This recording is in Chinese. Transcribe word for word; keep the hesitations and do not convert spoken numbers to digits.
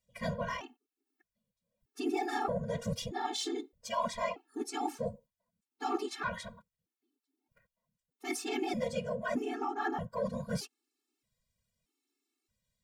看过来。今天呢，我们的主题呢是交差和交付到底差了什么？在前面的这个万年老大的沟通和